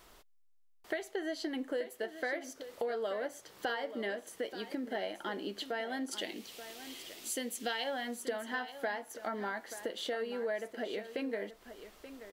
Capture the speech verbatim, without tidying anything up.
First position includes the first or lowest five notes that you can play on each violin string. Since violins don't have frets or marks that show you where to put your fingers,